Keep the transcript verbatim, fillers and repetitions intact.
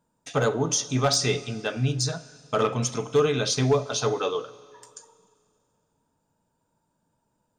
danys pareguts i va ser indemnitza per la constructora i la seua asseguradora.